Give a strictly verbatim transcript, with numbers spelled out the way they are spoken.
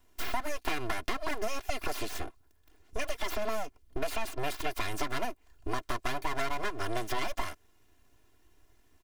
तपाईँ कामबाट म धेरै खुसी छु। यदि कसैलाई विशेष मिस्त्री चाहिन्छ भने म तपाईँका बारेमा भनिदिन्छु है त।